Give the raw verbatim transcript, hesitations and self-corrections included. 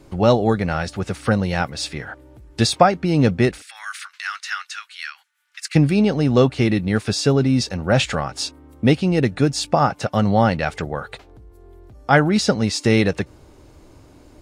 well organized with a friendly atmosphere. Despite being a bit far from downtown Tokyo, it's conveniently located near facilities and restaurants, making it a good spot to unwind after work. I recently stayed at the